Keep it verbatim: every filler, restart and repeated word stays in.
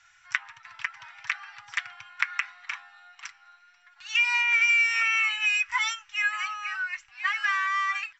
Yay! Thank you! Thank you! Bye-bye!